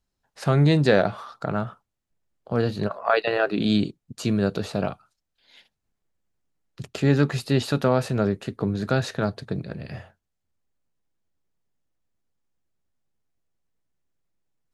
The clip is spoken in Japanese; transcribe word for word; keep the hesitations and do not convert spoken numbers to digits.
三軒茶屋かな。俺たちの間にあるいいチームだとしたら、継続して人と合わせるので結構難しくなってくるんだよね。